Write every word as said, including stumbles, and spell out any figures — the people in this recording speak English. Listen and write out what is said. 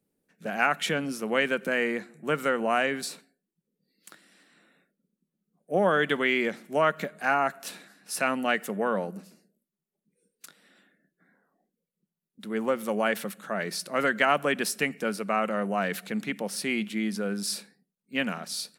the actions, the way that they live their lives? Or do we look, act, sound like the world? Do we live the life of Christ? Are there godly distinctives about our life? Can people see Jesus in us?